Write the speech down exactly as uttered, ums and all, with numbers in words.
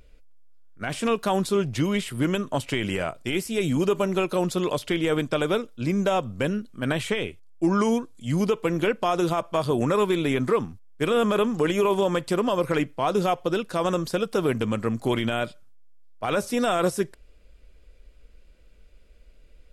National council Jewish women Australia, தேசிய யூத பெண்கள் கவுன்சில் ஆஸ்திரேலியாவின் தலைவர் லிண்டா பென் மெனஷே உள்ளூர் யூத பெண்கள் பாதுகாப்பாக உணரவில்லை என்றும் பிரதமரும் வெளியுறவு அமைச்சரும் அவர்களை பாதுகாப்பதில் கவனம் செலுத்த வேண்டும் என்றும் கூறினார். பலஸ்தீன அரசு